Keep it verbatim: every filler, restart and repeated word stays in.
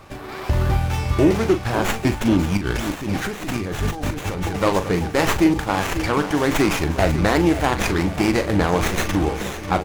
Over the past fifteen years, Intricity has focused on developing best-in-class characterization and manufacturing data analysis tools.